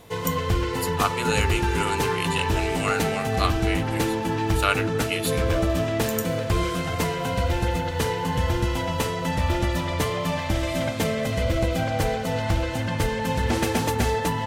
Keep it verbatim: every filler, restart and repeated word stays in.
Its popularity grew in the region and more and more clock makers started producing them.